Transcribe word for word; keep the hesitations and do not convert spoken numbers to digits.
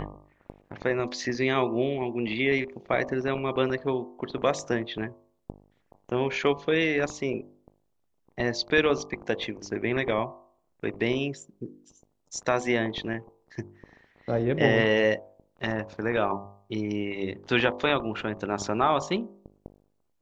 Eu falei, não, preciso ir em algum, algum dia, e Foo Fighters é uma banda que eu curto bastante, né? Então o show foi, assim, é, superou as expectativas, foi bem legal. Foi bem extasiante, né? Aí é bom. É, é, foi legal. E tu já foi em algum show internacional, assim?